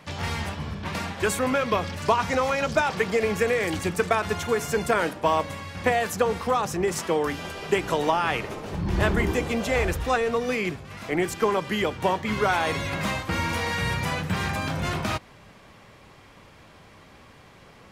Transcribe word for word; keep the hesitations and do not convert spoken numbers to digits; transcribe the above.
Just remember, Baccano ain't about beginnings and ends. It's about the twists and turns, bub. Paths don't cross in this story. They collide. Every Dick and Jan is playing the lead, and it's gonna be a bumpy ride.